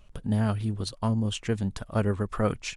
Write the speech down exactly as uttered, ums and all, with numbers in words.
but now he was almost driven to utter reproach.